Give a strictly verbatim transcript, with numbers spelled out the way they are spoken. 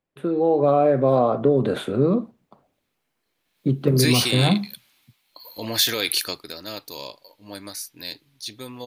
都合が合えばどうです？行ってみぜひません？面白い企画だなとは思いますね。自分も